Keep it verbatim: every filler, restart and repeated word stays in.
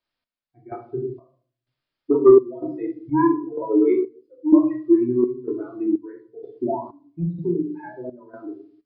I got to the park. What was once a beautiful oasis of lush greenery surrounding graceful swans peacefully paddling around it.